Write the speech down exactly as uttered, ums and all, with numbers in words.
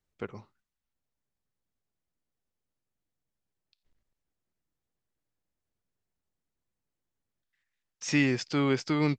pero sí, estuve, estuve un